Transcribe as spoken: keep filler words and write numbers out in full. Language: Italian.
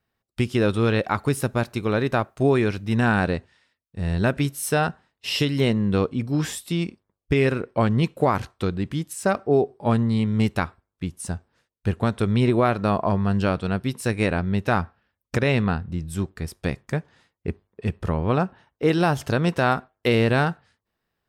Picchi d'autore ha questa particolarità: puoi ordinare eh, la pizza scegliendo i gusti per ogni quarto di pizza o ogni metà pizza. Per quanto mi riguarda, ho mangiato una pizza che era a metà crema di zucca e speck e, e provola, e l'altra metà era